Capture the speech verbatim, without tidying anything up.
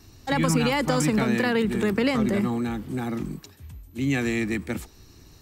La posibilidad de todos encontrar de, el repelente. De, no, una, una línea de, de perfume.